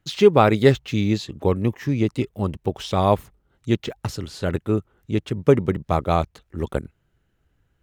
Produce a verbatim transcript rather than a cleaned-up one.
سُہ چھِ واریاہ چیٖز گۄڈٕنیُک چھُ ییٚتہِ اوٚنٛد پوٚک صاف ییٚتہِ چھِ اَصٕل سڑکہٕ ییٚتہِ چھِ بٔڑۍ بٔڑۍ باغات لُکن